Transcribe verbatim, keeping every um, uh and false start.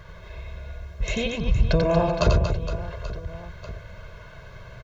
Фильм «Дурак».